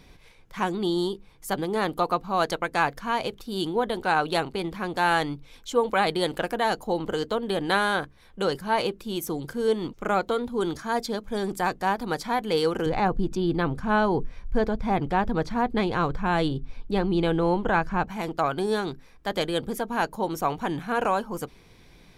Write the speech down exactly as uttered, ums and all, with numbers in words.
ทั้งนี้สำนักงานกกพ.จะประกาศค่า เอฟ ที งวดดังกล่าวอย่างเป็นทางการช่วงปลายเดือนกรกฎาคมหรือต้นเดือนหน้าโดยค่า เอฟ ที สูงขึ้นเพราะต้นทุนค่าเชื้อเพลิงจากก๊าซธรรมชาติเหลวหรือ แอล พี จี นำเข้าเพื่อทดแทนก๊าซธรรมชาติในอ่าวไทยยังมีแนวโน้มราคาแพงต่อเนื่องตั้งแต่เดือนพฤษภาคม สองพันห้าร้อยหกสิบ